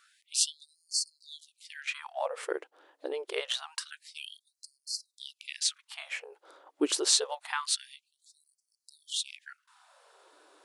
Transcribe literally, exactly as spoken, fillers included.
He solicits the Catholic clergy at Waterford and engaged them to declare the gasification, which the Civil Council had